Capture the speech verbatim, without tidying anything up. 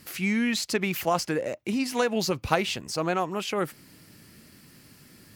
refuse to be flustered. His levels of patience. I mean, I'm not sure if